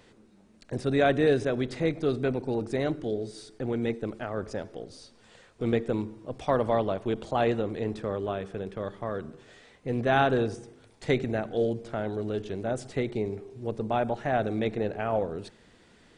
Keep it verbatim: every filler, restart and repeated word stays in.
And so the idea is that we take those biblical examples and we make them our examples. We make them a part of our life. We apply them into our life and into our heart. And that is taking that old-time religion. That's taking what the Bible had and making it ours.